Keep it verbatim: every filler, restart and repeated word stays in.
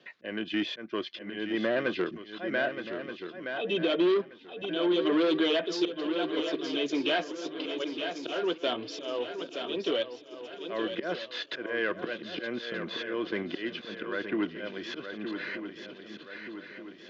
Energy Central's community manager. Hi, Matt. Hi, D W. You know, we have a really great episode with some amazing guests. Amazing guests. Start with them, so let's get into it. Our guests today are Brent Jensen, Sales Engagement Director with Bentley Systems,